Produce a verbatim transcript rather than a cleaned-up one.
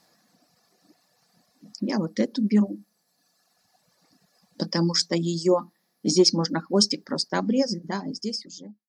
Я вот эту беру, потому что ее здесь можно хвостик просто обрезать, да, а здесь уже